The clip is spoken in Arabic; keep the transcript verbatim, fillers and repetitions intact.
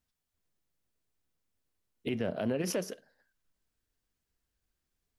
ايه ده؟ انا لسه س...